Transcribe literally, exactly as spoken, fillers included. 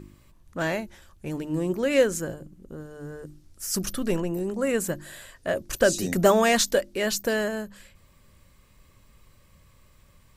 não é? Em língua inglesa, uh, sobretudo em língua inglesa. Uh, portanto, Sim. e que dão esta... esta